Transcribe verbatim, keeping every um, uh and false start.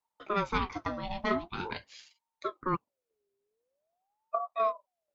くださる方もいればみたいな、結構、